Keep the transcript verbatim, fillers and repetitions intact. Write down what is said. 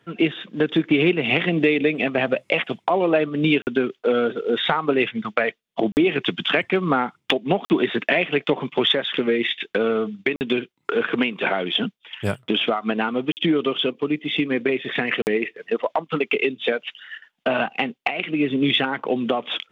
is natuurlijk die hele herindeling. En we hebben echt op allerlei manieren de uh, samenleving erbij proberen te betrekken. Maar tot nog toe is het eigenlijk toch een proces geweest uh, binnen de uh, gemeentehuizen. Ja. Dus waar met name bestuurders en politici mee bezig zijn geweest. En heel veel ambtelijke inzet. Uh, en eigenlijk is het nu zaak om dat